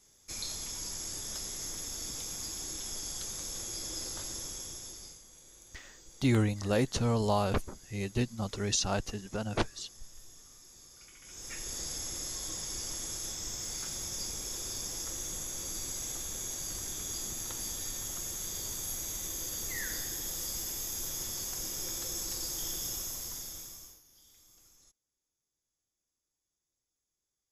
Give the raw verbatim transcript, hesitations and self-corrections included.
During later life, he did not recite his benefice.